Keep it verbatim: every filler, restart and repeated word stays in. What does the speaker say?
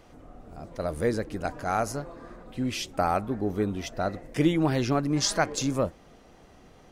através aqui da casa, que o Estado, o governo do Estado, crie uma região administrativa